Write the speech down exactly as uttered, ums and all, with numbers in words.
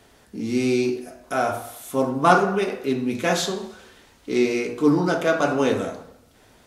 y a formarme, en mi caso, eh, con una capa nueva.